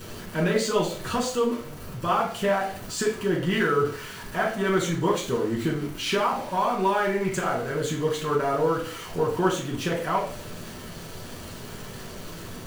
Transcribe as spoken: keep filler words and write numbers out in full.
And they sell custom Bobcat Sitka gear at the M S U Bookstore. You can shop online anytime at M S U bookstore dot org, or of course you can check out